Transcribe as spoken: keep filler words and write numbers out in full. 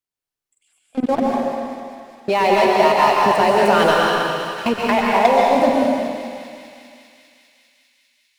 Yeah, I like that because I was on a, I, I, all the